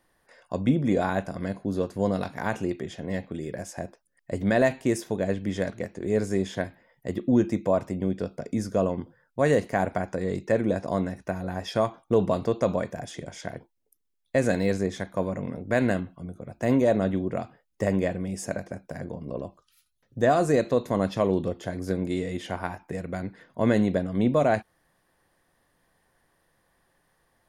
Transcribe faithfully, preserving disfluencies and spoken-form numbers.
A Biblia által meghúzott vonalak átlépése nélkül érezhet. Egy meleg kézfogás bizsergető érzése, egy ultiparti nyújtotta izgalom, vagy egy kárpátaljai terület annektálása lobbantott a bajtársiasság. Ezen érzések kavarognak bennem, amikor a tengernagyúrra tengermély szeretettel gondolok. De azért ott van a csalódottság zöngéje is a háttérben, amennyiben a mi barát